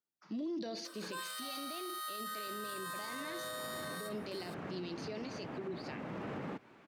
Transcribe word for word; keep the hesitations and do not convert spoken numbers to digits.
Mundos que se extienden entre membranas donde las dimensiones se cruzan.